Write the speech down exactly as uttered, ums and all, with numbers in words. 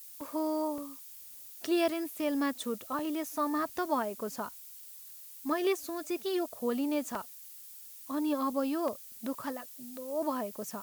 ओहो! क्लियरेन्स सेलमा छुट अहिले समाप्त भएको छ। मैले सोचेँ कि यो खोलिनेछ अनि अब यो दुःखलाग्दो भएको छ।